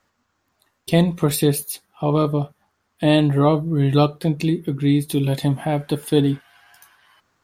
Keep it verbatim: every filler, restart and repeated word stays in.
Ken persists, however, and Rob reluctantly agrees to let him have the filly.